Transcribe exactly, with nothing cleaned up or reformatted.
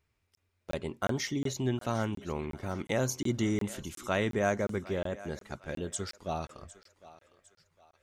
Bei den anschließenden Verhandlungen kamen erste Ideen für die Freiberger Begräbniskapelle zur Sprache.